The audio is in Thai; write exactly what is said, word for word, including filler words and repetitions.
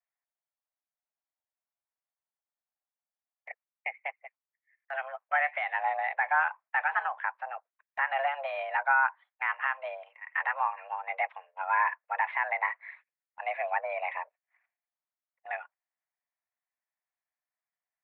สรุปไม่ได้เปลี่ยนอะไรเลยแต่ก็แต่ก็สนุกครับสนุกด้านในเรื่องดีแล้วก็งานภาพดีอ่ะถ้ามองมองในเดฟผมแบบว่าโปรดักชันเลยนะวันนี้ถือว่าดีเลยครับ